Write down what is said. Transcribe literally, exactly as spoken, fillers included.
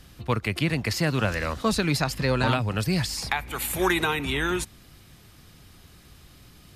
porque quieren que sea duradero. José Luis Astreola. Hola, buenos días.